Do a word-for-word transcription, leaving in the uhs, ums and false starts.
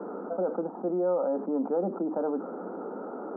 That's it for this video. If you enjoyed it, please head over to